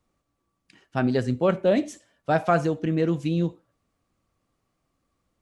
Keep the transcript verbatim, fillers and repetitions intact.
famílias importantes, vai fazer o primeiro vinho